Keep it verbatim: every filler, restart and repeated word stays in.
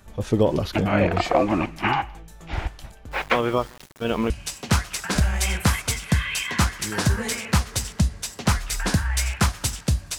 I forgot last game. Right, yeah, I'm gonna... I'll be back. A minute, I'm gonna... Yeah.